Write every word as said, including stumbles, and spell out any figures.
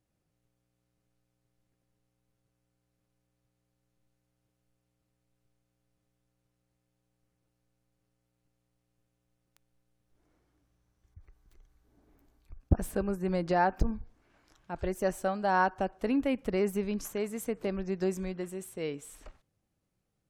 Passamos de imediato à apreciação da ata trinta e três, de vinte e seis de setembro de dois mil e dezesseis.